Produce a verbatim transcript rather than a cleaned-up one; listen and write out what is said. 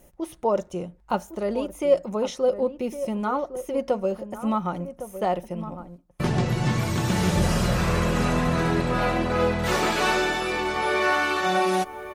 У спорті австралійці вийшли у півфінал світових змагань з серфінгу.